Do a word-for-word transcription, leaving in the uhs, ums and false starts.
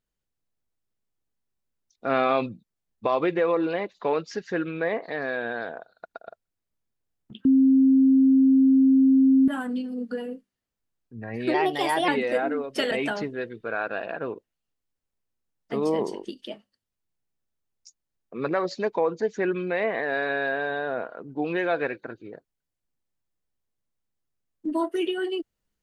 अ, बॉबी देओल ने कौन सी फिल्म में अ, रानी हो गए। नहीं यार, मैंने नया कैसे भी याद है यार, करूं, वो अभी चलो नई बताओ। चीजें भी पर आ रहा है यार वो। अच्छा अच्छा तो ठीक है। मतलब उसने कौन सी फिल्म में अ, गूंगे का कैरेक्टर किया? बॉबी देओल ने